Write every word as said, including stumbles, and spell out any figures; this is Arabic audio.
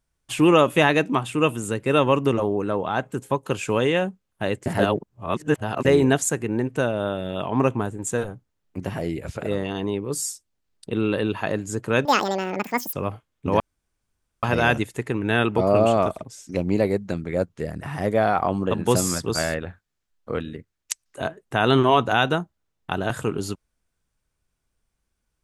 محشورة في حاجات محشورة في الذاكرة برضو، لو لو قعدت تفكر شوية ده حقيقي. هت- ده هتلاقي حقيقي. نفسك ان انت عمرك ما هتنساها. ده حقيقة فعلا. يعني بص، ال ال الذكريات يعني ما ما تخلصش صراحة، لو ده واحد قاعد حقيقة. يفتكر من هنا لبكرة مش اه هتخلص. جميلة جدا بجد، يعني حاجة عمر طب الإنسان ما بص بص، يتخيلها. قول لي. تع- تعالى نقعد قعدة على آخر الأسبوع